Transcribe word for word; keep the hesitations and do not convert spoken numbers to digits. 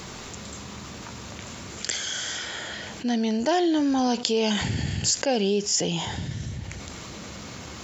на миндальном молоке с корицей